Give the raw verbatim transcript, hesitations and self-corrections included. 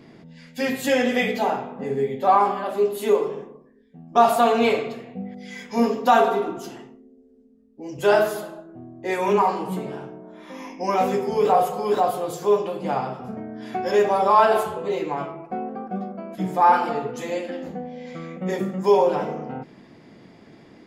Finzione di verità e verità nella finzione. Bastano niente, un taglio di luce, un gesto e una musica, una figura oscura sullo sfondo chiaro, e le parole sul prima ti fanno leggere e volano.